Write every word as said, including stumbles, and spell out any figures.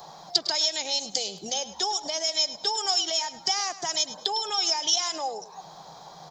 Esto está lleno de gente. Neptuno, desde Neptuno y lealtad hasta Neptuno y Galiano.